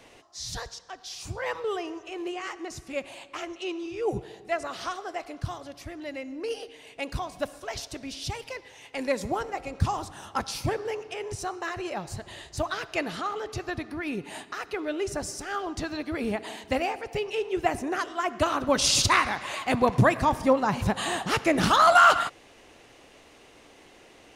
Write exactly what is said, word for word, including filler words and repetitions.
such a trembling in the atmosphere, and in you there's a holler that can cause a trembling in me and cause the flesh to be shaken, and there's one that can cause a trembling in somebody else. So I can holler to the degree, I can release a sound to the degree that everything in you that's not like God will shatter and will break off your life. I can holler